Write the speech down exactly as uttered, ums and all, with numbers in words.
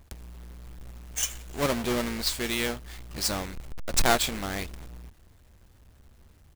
what I'm doing in this video is um attaching my